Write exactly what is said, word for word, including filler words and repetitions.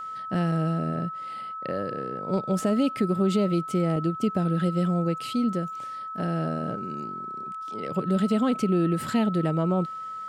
Euh, euh, on, on savait que Grosget avait été adopté par le révérend Wakefield. Euh, le révérend était le, le frère de la maman